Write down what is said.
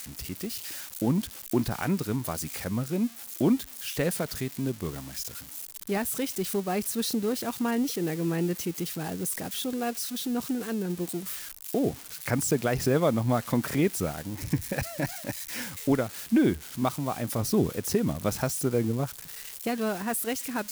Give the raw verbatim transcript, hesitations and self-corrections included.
tätig und unter anderem war sie Kämmerin und stellvertretende Bürgermeisterin. Ja, ist richtig, wobei ich zwischendurch auch mal nicht in der Gemeinde tätig war. Also es gab schon dazwischen noch einen anderen Beruf. Oh, kannst du gleich selber nochmal konkret sagen? Oder nö, machen wir einfach so. Erzähl mal, was hast du denn gemacht? Ja, du hast recht gehabt.